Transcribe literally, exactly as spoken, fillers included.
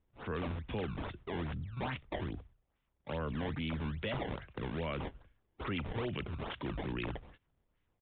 for the pubs is back to, or maybe even better than it was pre-COVID, when it's good to read.